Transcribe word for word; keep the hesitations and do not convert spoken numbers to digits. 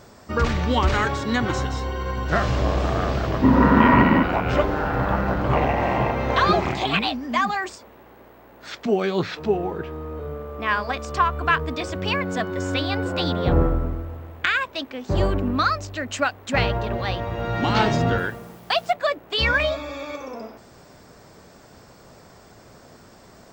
Number one arch nemesis. Oh, can it, fellers? Spoil sport. Now let's talk about the disappearance of the Sand Stadium. I think a huge monster truck dragged it away. Monster? It's a good theory.